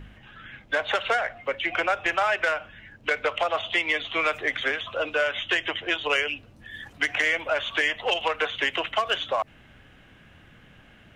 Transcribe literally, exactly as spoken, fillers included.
That's a fact. But you cannot deny that, that the Palestinians do not exist, and the state of Israel became a state over the state of Palestine.